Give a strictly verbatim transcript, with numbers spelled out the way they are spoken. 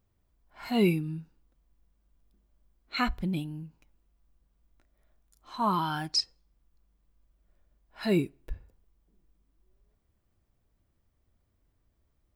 home, happening, hard, hope.